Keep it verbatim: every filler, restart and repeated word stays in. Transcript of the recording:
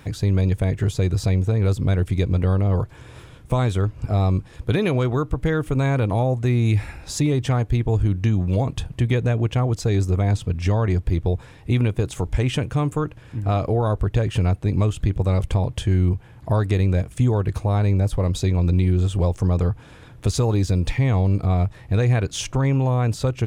Vaccine manufacturers say the same thing. It doesn't matter if you get Moderna or Pfizer. Um, but anyway, we're prepared for that, and all the C H I people who do want to get that, which I would say is the vast majority of people, even if it's for patient comfort mm-hmm. uh, or our protection, I think most people that I've talked to are getting that. Few are declining. That's what I'm seeing on the news as well from other facilities in town, uh, and they had it streamlined, such a